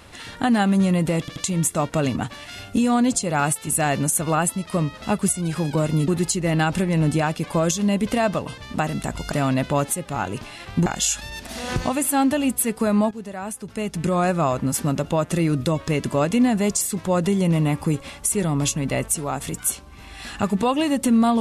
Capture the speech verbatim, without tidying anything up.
a namenjene dečijim stopalima. I one će rasti zajedno sa vlasnikom ako se njihov gornji, budući da je napravljen od jake kože, ne bi trebalo, barem tako kada one pocepa, ali bukašu. Ove sandalice koje mogu da rastu pet brojeva, odnosno da potraju do pet godina, već su podeljene nekoj siromašnoj deci u Africi. Ako pogledate malo